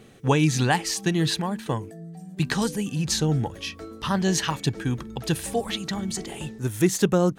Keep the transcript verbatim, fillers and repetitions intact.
weighs less than your smartphone. Because they eat so much, pandas have to poop up to forty times a day. The Vistabel